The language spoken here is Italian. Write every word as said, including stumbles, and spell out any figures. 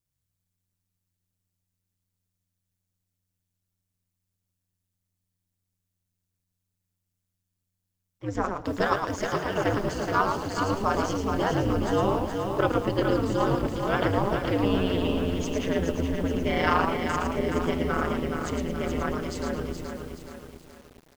Esatto, però se in questo caso si può fare, si fa dello zoo, proprio dello zoo in particolare, che mi specializzo più in quell'idea degli animali, degli animali che sono